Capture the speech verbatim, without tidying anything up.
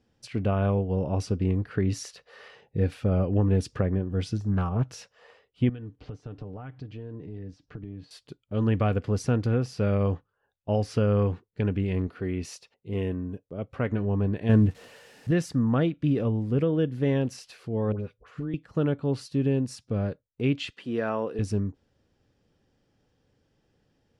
Estradiol will also be increased if a woman is pregnant versus not. Human placental lactogen is produced only by the placenta, so also going to be increased in a pregnant woman. And this might be a little advanced for the preclinical students, but H P L is important